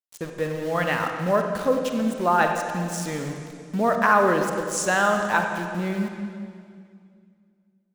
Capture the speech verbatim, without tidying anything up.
have been worn out, more coachmen's lives consumed, more hours of sound afternoon